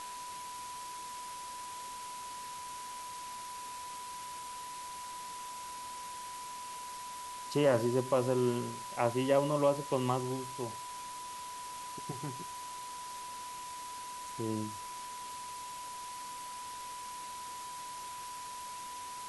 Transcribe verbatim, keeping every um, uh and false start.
Sí, así se pasa el, así ya uno lo hace con más gusto. Sí.